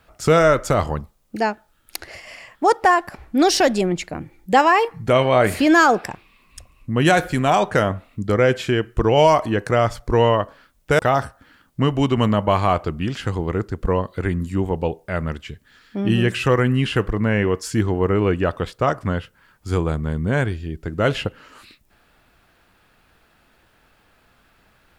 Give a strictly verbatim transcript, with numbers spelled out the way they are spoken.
Це, це огонь. Да. Вот так. Ну що, Дімочка, давай? Давай. Фіналка. Моя фіналка, до речі, про якраз про те, як ми будемо набагато більше говорити про Renewable Energy. Mm-hmm. І якщо раніше про неї от всі говорили якось так, знаєш, зелена енергія і так далі,